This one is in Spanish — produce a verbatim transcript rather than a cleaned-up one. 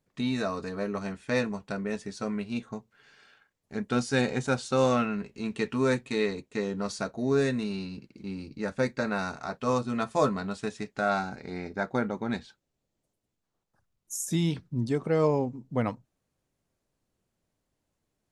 partida o de verlos enfermos también si son mis hijos. Entonces esas son inquietudes que, que nos sacuden y, y- y afectan a, a todos de una forma. No sé si está eh, de acuerdo con eso. Sí, yo creo, bueno,